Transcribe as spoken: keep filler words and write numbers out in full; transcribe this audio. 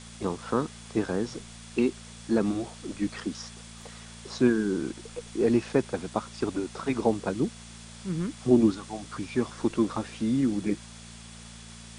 et enfin Thérèse et l'amour du Christ. Ce, elle est faite à partir de très grands panneaux, mmh. où nous avons plusieurs photographies ou des